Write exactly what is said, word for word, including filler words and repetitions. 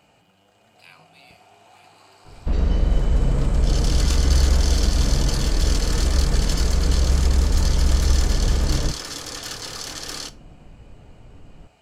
Tell me.